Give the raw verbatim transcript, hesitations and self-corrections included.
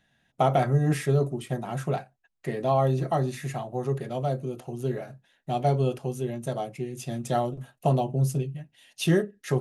把百分之十的股权拿出来，给到二级二级市场，或者说给到外部的投资人，然后外部的投资人再把这些钱加入放到公司里面。其实首